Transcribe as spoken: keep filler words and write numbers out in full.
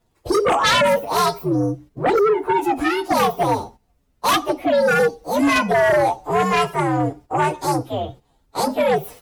People always ask me, where do you record your podcast at? At the crib, in my bed, on my phone, on Anchor. Anchor is